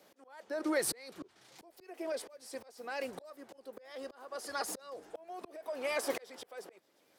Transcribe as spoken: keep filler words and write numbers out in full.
No ar, dando o exemplo. Confira quem mais pode se vacinar em gov ponto br barra vacinação. O mundo reconhece o que a gente faz bem.